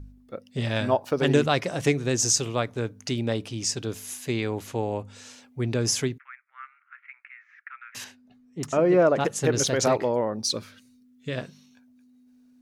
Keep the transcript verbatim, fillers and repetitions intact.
but yeah, not for the... And like, I think there's a sort of like the D-makey sort of feel for Windows three point one, I think is kind of... It's, oh yeah, like Hypnospace Outlaw and stuff. Yeah.